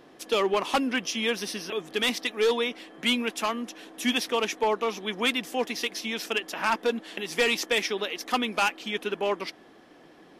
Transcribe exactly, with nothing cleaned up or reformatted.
After one hundred years, this is of domestic railway being returned to the Scottish borders. We've waited forty-six years for it to happen, and it's very special that it's coming back here to the borders.